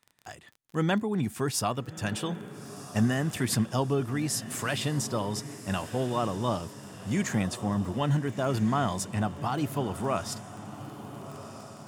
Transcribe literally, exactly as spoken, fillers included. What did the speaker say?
Remember when you first saw the potential? And then through some elbow grease, fresh installs, and a whole lot of love, you transformed one hundred thousand miles and a body full of rust